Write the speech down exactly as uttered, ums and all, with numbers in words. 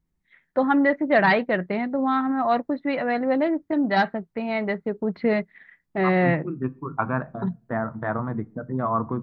तो हम जैसे चढ़ाई करते हैं तो वहाँ हमें और कुछ भी अवेलेबल है जिससे हम जा सकते हैं, जैसे कुछ हाँ आ, बिल्कुल बिल्कुल, अगर अ, पैर, पैरों में दिक्कत है या और कोई